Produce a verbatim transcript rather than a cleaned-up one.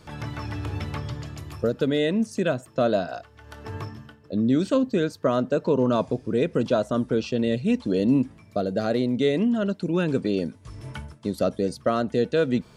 ප්‍රථමයෙන් සිරස්තල. New south Wales ප්‍රාන්ත corona පොකුරේ ප්‍රජා සම්ප්‍රේෂණය හේතුවෙන් බලධාරීන්ගෙන් අනතුරු ඇඟවීම්. New south Wales ප්‍රාන්තයට